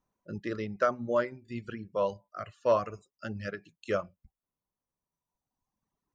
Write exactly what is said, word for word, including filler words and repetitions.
yn dilyn damwain ddifrifol ar ffordd yng Ngheredigion.